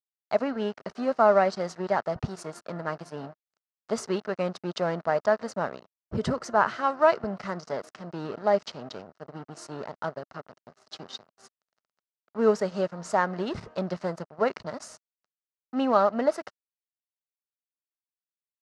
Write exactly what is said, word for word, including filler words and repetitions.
Every week, a few of our writers read out their pieces in the magazine. This week, we're going to be joined by Douglas Murray, who talks about how right-wing candidates can be life-changing for the B B C and other public institutions. We also hear from Sam Leith in defence of wokeness. Meanwhile, Melissa